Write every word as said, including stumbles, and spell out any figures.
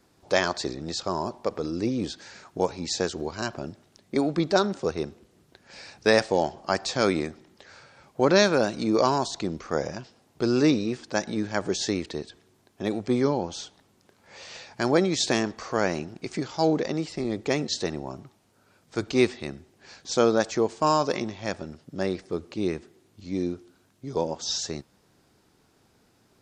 doubted in his heart, but believes what he says will happen, it will be done for him. Therefore, I tell you, whatever you ask in prayer, believe that you have received it, and it will be yours. And when you stand praying, if you hold anything against anyone, forgive him, so that your Father in heaven may forgive you your sin.